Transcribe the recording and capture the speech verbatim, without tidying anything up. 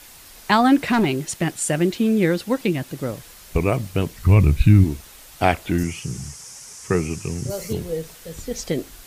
Alan Cumming spent seventeen years working at the Grove. But I've met quite a few actors and presidents. Well, he was assistant